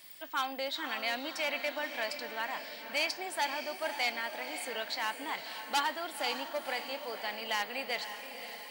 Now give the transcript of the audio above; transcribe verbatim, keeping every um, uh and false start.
foundation અને અમી charitable trust દ્વારા દેશની સરહદો પર તૈનાત રહી સુરક્ષા આપનાર બહાદુર સૈનિકો પ્રત્યે પોતાની લાગણી દર્શાવી